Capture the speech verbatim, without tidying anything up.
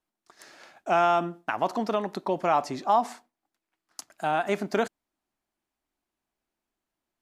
Um, nou, wat komt er dan op de corporaties af? Uh, even terug.